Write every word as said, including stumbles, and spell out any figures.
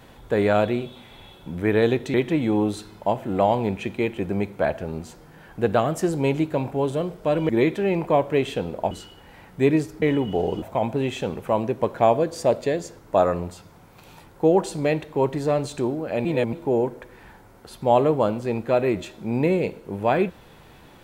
Tayari, virality, greater use of long intricate rhythmic patterns. The dance is mainly composed on permanent, greater incorporation of. There is Pelu bowl composition from the Pakhavaj such as Parans. Courts meant courtesans too, and in every court, smaller ones encourage, nay, wide